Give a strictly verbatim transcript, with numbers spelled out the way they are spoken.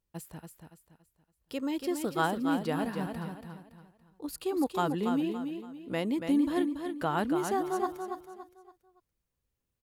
کہ میں جس غار میں جا رہا تھا اس کے مقابلے میں میں نے دن بھر کار میں زیادہ وقت